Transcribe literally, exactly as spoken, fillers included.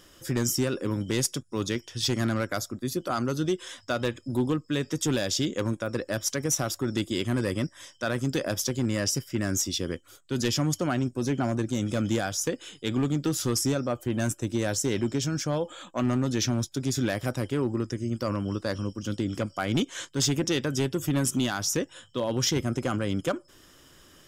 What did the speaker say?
Confidential এবং best project, সেখানে আমরা কাজ করতেছি। তো আমরা যদি তাদের গুগল প্লেতে চলে আসি এবং তাদের অ্যাপসটাকে সার্চ করে দেখি, এখানে দেখেন তারা কিন্তু অ্যাপসটাকে নিয়ে আসছে ফিনান্স হিসেবে। তো যে সমস্ত মাইনিং প্রজেক্ট আমাদেরকে ইনকাম দিয়ে আসছে এগুলো কিন্তু সোশিয়াল বা ফিনান্স থেকে আসছে, এডুকেশন সহ অন্যান্য যে সমস্ত কিছু লেখা থাকে ওগুলো থেকে কিন্তু আমরা মূলত এখনো পর্যন্ত ইনকাম পাইনি। তো সেক্ষেত্রে এটা যেহেতু ফিনান্স নিয়ে আসছে তো অবশ্যই এখান থেকে আমরা ইনকাম